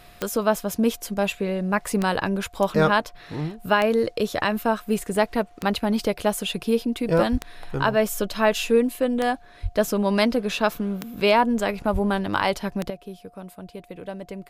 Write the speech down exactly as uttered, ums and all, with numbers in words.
Das ist sowas, was mich zum Beispiel maximal angesprochen ja. hat, mhm. weil ich einfach, wie ich es gesagt habe, manchmal nicht der klassische Kirchentyp ja, bin, genau. aber ich es total schön finde, dass so Momente geschaffen werden, sage ich mal, wo man im Alltag mit der Kirche konfrontiert wird oder mit dem